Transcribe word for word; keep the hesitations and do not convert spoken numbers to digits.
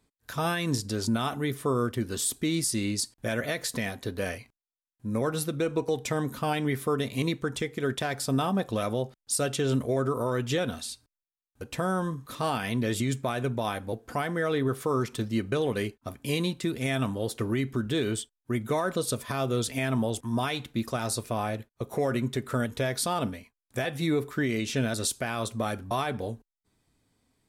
Kinds does not refer to the species that are extant today, nor does the biblical term kind refer to any particular taxonomic level, such as an order or a genus. The term kind, as used by the Bible, primarily refers to the ability of any two animals to reproduce, regardless of how those animals might be classified according to current taxonomy. That view of creation, as espoused by the Bible,